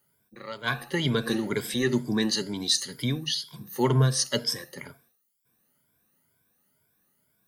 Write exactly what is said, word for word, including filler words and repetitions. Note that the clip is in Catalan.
Redacta i mecanografia documents administratius, informes, etcètera.